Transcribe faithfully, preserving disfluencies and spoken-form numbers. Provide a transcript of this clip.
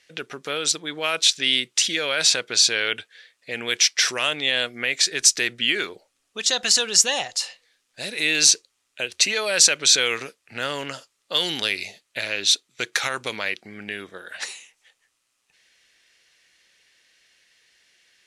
to propose that we watch the T O S episode in which Tranya makes its debut. Which episode is that? That is a T O S episode known only as the Carbamite Maneuver.